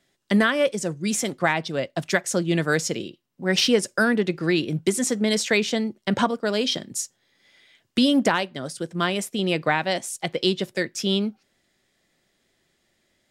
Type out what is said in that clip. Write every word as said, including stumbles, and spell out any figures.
Anaya is a recent graduate of Drexel University, where she has earned a degree in business administration and public relations. Being diagnosed with myasthenia gravis at the age of thirteen